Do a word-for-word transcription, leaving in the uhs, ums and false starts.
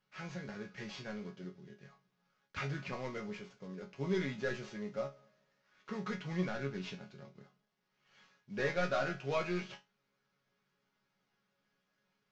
항상 나를 배신하는 것들을 보게 돼요. 다들 경험해 보셨을 겁니다. 돈을 의지하셨으니까 그럼 그 돈이 나를 배신하더라고요. 내가 나를 도와줄